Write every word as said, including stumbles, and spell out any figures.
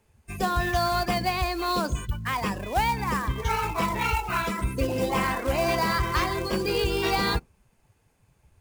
Solo debemos a la rueda. Rueda, rueda. Si la rueda algún día